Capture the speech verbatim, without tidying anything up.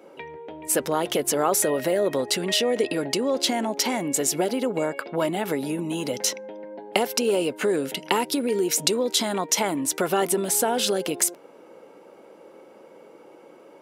Supply kits are also available to ensure that your dual-channel TENS is ready to work whenever you need it. F D A-approved, AccuRelief's dual-channel TENS provides a massage-like experience